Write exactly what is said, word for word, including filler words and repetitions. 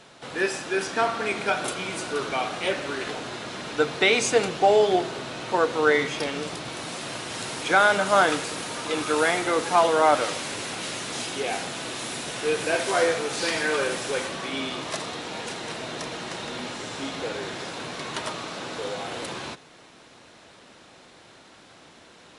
This this company cut keys for about everyone. The Basin Bowl Corporation, John Hunt in Durango, Colorado. Yeah. That's why I was saying earlier, it's like the key cutters.